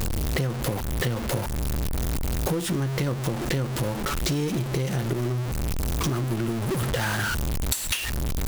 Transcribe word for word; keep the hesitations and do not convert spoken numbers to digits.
te opok te opok. Koc ma te opok te opok tye ite adungu ma bulu otara.